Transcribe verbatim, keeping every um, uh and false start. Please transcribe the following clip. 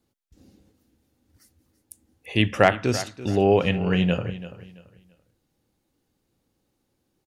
He practiced law in Reno.